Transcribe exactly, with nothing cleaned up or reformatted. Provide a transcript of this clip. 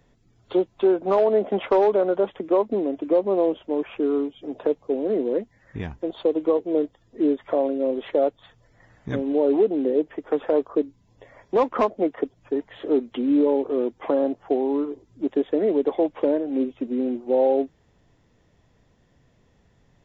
there's no one in control, then that's the government. The government owns most shares in TEPCO anyway. Yeah. And so the government is calling all the shots. Yep. And why wouldn't they? Because how could... No company could fix or deal or plan forward with this anyway. The whole planet needs to be involved